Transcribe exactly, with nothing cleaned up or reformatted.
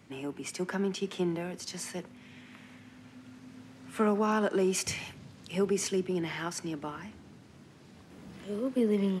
He'll be still coming to your kinder. It's just that, for a while at least, he'll be sleeping in a house nearby. Who will be living